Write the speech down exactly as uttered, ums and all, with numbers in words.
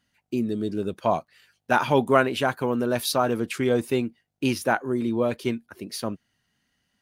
in the middle of the park. That whole Granit Xhaka on the left side of a trio thing, is that really working? I think some